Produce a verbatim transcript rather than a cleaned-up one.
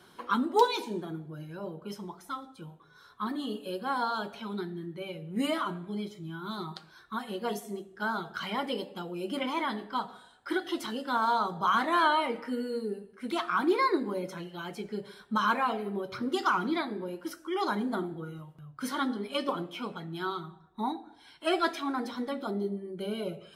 안 보내준다는 거예요. 그래서 막 싸웠죠. 아니 애가 태어났는데 왜 안 보내주냐. 아 애가 있으니까 가야 되겠다고 얘기를 해라니까 그렇게 자기가 말할 그 그게 아니라는 거예요. 자기가 아직 그 말할 뭐 단계가 아니라는 거예요. 그래서 끌려다닌다는 거예요. 그 사람들은 애도 안 키워봤냐. 어? 애가 태어난 지 한 달도 안 됐는데